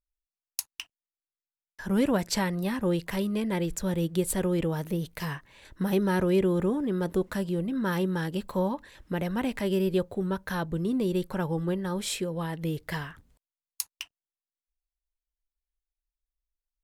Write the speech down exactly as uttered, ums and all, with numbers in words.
Rũĩ rwa Chania rũĩkaine na rĩtwa rĩngĩ ta rũĩ rwa Thika. Maĩ ma rũĩ rũrũ nĩ mathũkagio nĩ maĩ ma gĩko marĩa marekagĩrĩrio kuma kambuni-inĩ iria ikoragwo mwena ũcio wa Thika.